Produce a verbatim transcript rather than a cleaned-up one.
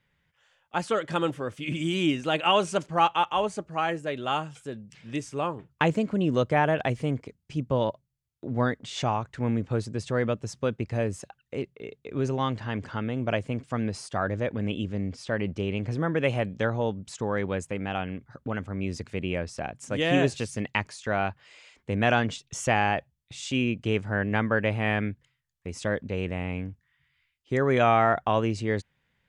I saw it coming for a few years. Like I was surprised. I was surprised they lasted this long. I think when you look at it, I think people weren't shocked when we posted the story about the split because it, it, it was a long time coming. But I think from the start of it, when they even started dating, because remember they had their whole story was they met on her, one of her music video sets. Like yes. He was just an extra. They met on set. She gave her number to him. They start dating. Here we are, all these years.